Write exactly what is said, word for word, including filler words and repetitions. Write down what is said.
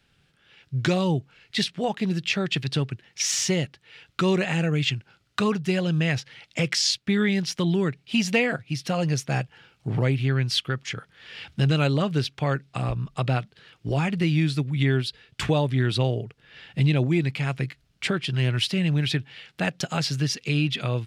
Go. Just walk into the church if it's open. Sit. Go to adoration. Go to daily mass. Experience the Lord. He's there. He's telling us that right here in Scripture. And then I love this part um, about why did they use the years twelve years old? And, you know, we in the Catholic Church and the understanding, we understand that to us is this age of